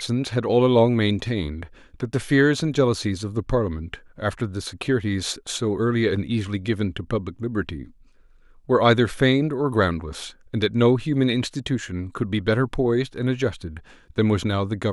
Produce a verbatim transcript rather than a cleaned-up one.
Saxons had all along maintained that the fears and jealousies of the Parliament, after the securities so early and easily given to public liberty, were either feigned or groundless, and that no human institution could be better poised and adjusted than was now the government.